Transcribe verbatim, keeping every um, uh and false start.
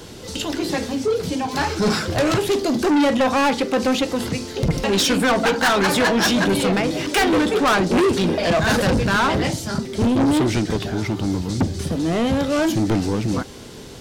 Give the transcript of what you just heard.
Je trouve que c'est agressif, c'est normal. Alors, c'est comme il y a de l'orage, il n'y a pas de danger construit. Les cheveux en pétard, les yeux rougis de sommeil. Calme-toi, lui. Alors, ça, ça. Ça me gêne pas trop, j'entends ma voix. Sa mère. C'est une belle voix, je me...